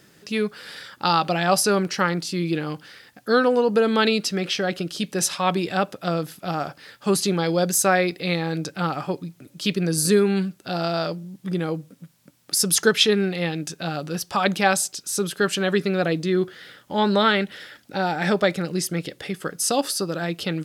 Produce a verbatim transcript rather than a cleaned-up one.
you. Uh, but I also am trying to, you know, earn a little bit of money to make sure I can keep this hobby up of uh, hosting my website and uh, ho- keeping the Zoom, uh, you know, subscription and uh, this podcast subscription, everything that I do online. Uh, I hope I can at least make it pay for itself so that I can